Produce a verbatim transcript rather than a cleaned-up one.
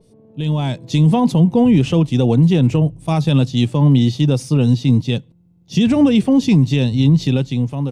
另外，警方从公寓收集的文件中发现了几封米西的私人信件，其中的一封信件引起了警方的